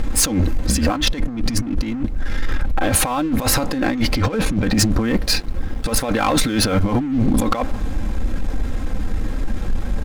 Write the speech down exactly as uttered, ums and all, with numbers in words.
sich anstecken mit diesen Ideen, erfahren, was hat denn eigentlich geholfen bei diesem Projekt, was war der Auslöser, warum gab